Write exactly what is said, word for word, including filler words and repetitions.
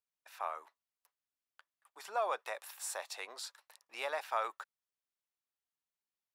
L F O. With lower depth settings, the L F O